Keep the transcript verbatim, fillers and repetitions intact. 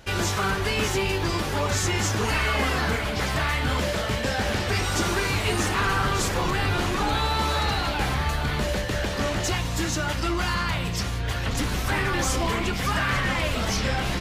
From these evil forces will bring the final thunder. Victory is ours forevermore. Protectors of the right, defenders sworn to fight.